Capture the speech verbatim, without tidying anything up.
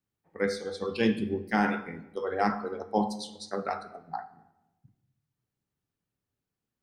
presso le sorgenti vulcaniche dove le acque della pozza sono scaldate dal magma.